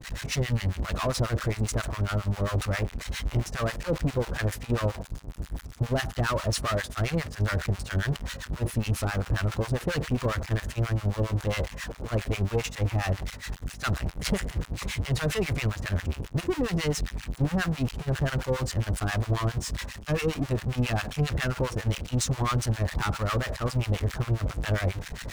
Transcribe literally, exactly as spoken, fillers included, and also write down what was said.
fiction and like all this other crazy stuff going on in the world, right? And so I feel people kind of feel left out as far as finances are concerned with the Five of Pentacles. I feel like people are kind of feeling a little bit like they wish they had something. And so I feel like you're feeling this energy. The good news is you have the King of Pentacles and the Five of Wands. I mean, the, the uh, King of Pentacles and the Ace of Wands in the top row. That tells me that you're coming up with better,